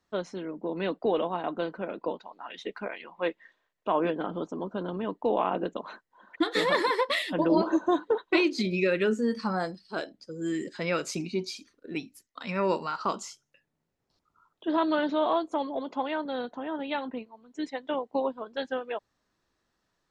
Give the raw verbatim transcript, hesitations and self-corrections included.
测试如果没有过的话，要跟客人沟通，然后有些客人也会抱怨啊，说怎么可能没有过啊这种。很很我可以举一个就是他们很就是很有情绪起伏的例子嘛，因为我蛮好奇的。就他们说哦，我们同样的同样的样品，我们之前都有过，为什么这次没有？